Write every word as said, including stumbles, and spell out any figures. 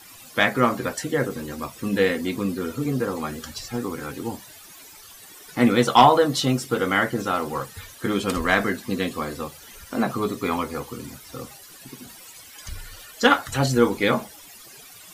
백그라운드가 특이하거든요. 막 군대 미군들 흑인들하고 많이 같이 살고 그래가지고. Anyways, all them chinks put Americans out of work. 그리고 저는 랩을 굉장히 좋아해서 맨날 그거 듣고 영어를 배웠거든요. So. 자, 다시 들어볼게요.